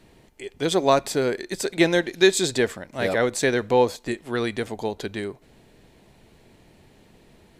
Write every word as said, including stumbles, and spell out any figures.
it, there's a lot to, it's again, they're, this is different. Like yep. I would say they're both di- really difficult to do.